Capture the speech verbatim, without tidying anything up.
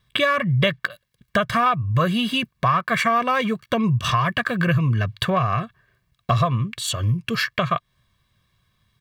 Backyard deck तथा बहिः पाकशालायुक्तं भाटकगृहं लब्ध्वा अहं सन्तुष्टः।